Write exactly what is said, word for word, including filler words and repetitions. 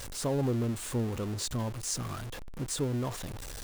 Solomon went forward on the starboard side, but saw nothing,